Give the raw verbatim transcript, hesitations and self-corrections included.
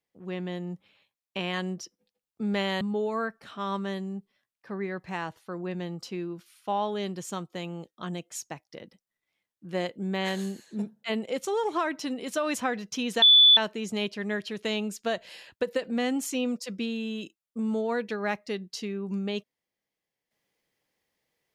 women and men, more common career path for women to fall into something unexpected that men, and it's a little hard to, it's always hard to tease out, out these nature nurture things, but, but that men seem to be more directed to make